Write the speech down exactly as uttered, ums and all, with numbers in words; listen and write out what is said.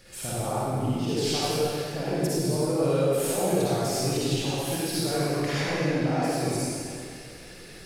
verraten, wie ich es schaffe, ja, insbesondere vormittags richtig topfit zu sein und keinen Leistungs